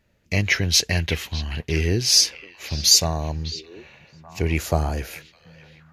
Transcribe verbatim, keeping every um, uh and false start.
Entrance antiphon is from Psalm thirty-five.